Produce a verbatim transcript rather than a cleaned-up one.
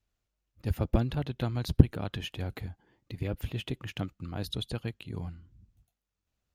Der Verband hatte damals Brigadestärke, die Wehrpflichtigen stammten meist aus der Region.